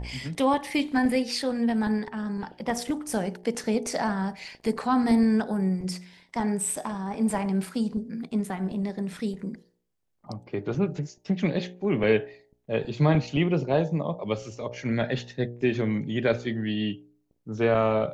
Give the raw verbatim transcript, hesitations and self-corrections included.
Mhm. Dort fühlt man sich schon, wenn man ähm, das Flugzeug betritt, äh, willkommen und ganz äh, in seinem Frieden, in seinem inneren Frieden. Okay, das, ist, das klingt schon echt cool, weil äh, ich meine, ich liebe das Reisen auch, aber es ist auch schon immer echt hektisch und jeder ist irgendwie sehr